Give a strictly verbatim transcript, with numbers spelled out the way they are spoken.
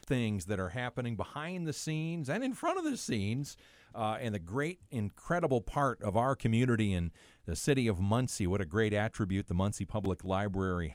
things that are happening behind the scenes and in front of the scenes, uh, and the great, incredible part of our community in the city of Muncie. What a great attribute the Muncie Public Library